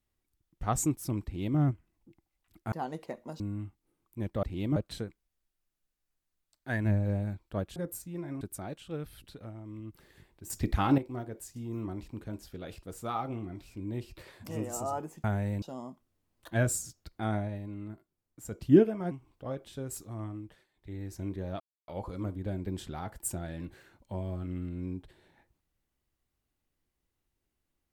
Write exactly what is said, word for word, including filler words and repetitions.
Passend zum Thema. Titanic kennt man. Eine deutsche, eine deutsche Magazin, eine Zeitschrift, ähm, das Titanic-Magazin. Manchen können es vielleicht was sagen, manchen nicht. Ja, das ja, ist das ist ein, es ist ein Satire-Magazin, deutsches, und die sind ja auch immer wieder in den Schlagzeilen. Und